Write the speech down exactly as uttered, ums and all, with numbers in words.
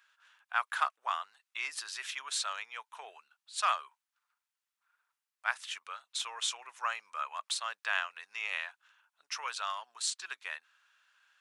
Our cut one is as if you were sowing your corn. So, Bathsheba saw a sort of rainbow upside down in the air, and Troy's arm was still again.